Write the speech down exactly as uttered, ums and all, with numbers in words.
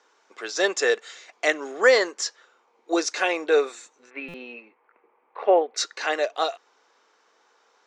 presented, and Rent was kind of the cult, kind of uh,